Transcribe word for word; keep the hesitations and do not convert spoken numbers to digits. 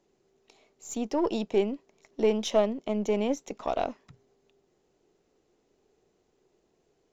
Sitoh Yih Pin, Lin Chen, and Denis D'Cotta.